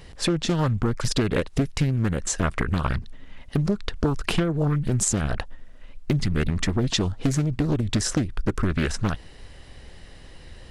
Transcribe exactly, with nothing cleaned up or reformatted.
Sir John Brooke stood at fifteen minutes after nine, and looked both careworn and sad, intimating to Rachel his inability to sleep the previous night.